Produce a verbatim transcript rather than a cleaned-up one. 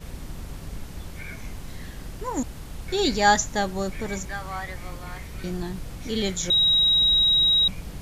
Ну, и я с тобой поразговаривала, Афина. Или Джо.